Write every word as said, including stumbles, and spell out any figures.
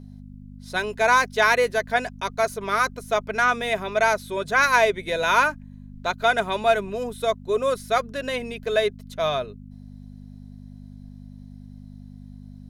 शङ्कराचार्य जखन अकस्मात् सपनामे हमरा सोझाँ आबि गेलाह तखन हमर मुँहसँ कोनो शब्द नहि निकलैत छल।